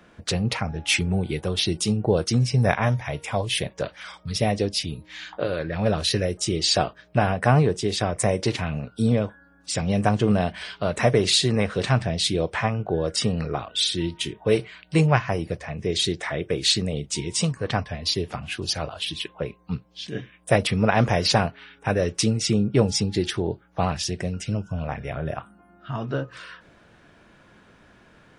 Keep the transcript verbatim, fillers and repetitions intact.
整场的曲目也都是经过精心的安排挑选的。我们现在就请呃两位老师来介绍。那刚刚有介绍在这场音乐响宴当中呢，呃，台北室内合唱团是由潘国庆老师指挥，另外还有一个团队是台北室内节庆合唱团，是房树孝老师指挥。嗯，是在曲目的安排上，他的精心用心之处，房老师跟听众朋友来聊一聊。好的。